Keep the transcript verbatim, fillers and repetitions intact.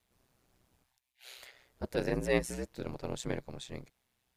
あとは全然 エスゼット でも楽しめるかもしれんけど。